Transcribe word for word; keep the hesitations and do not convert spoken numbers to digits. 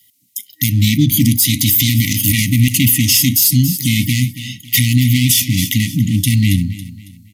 Daneben produziert die Firma auch Werbemittel für Schützen, Jäger, Carnival, Sportler und Unternehmen.